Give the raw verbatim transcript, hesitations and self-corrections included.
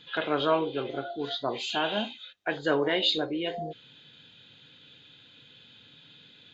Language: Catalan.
que resolgui el recurs d'alçada exhaureix la via administrativa.